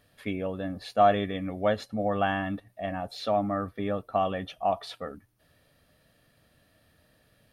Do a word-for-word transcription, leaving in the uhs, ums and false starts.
field and studied in Westmoreland and at Somerville College, Oxford.